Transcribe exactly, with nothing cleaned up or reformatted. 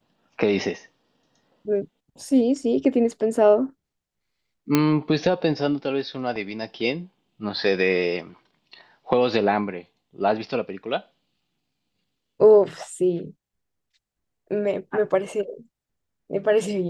¿Qué dices? Mm, Sí, sí, ¿qué tienes pensado? Mm, pues estaba pensando tal vez una adivina quién, no sé, de Juegos del Hambre. ¿La has visto la película? Uf, sí, me, me parece, me parece